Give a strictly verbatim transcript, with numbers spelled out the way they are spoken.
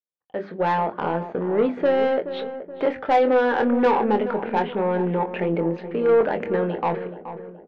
as well as some research. Disclaimer, I'm not a medical professional, I'm not trained in this field, I can only offer